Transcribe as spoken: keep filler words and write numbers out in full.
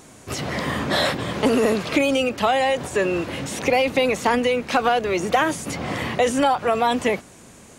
And then cleaning toilets and scraping, sanding covered with dust is not romantic.